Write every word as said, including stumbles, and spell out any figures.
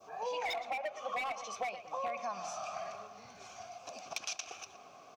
He comes right up to the boss. Just wait. Here he comes.